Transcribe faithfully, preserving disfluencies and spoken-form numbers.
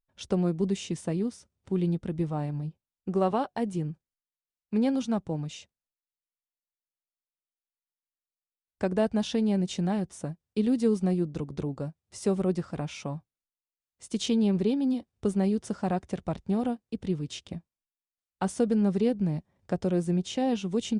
что мой будущий союз пуленепробиваемый. Глава один. Мне нужна помощь. Когда отношения начинаются, и люди узнают друг друга, все вроде хорошо. С течением времени познаются характер партнера и привычки. Особенно вредные, которые замечаешь в очень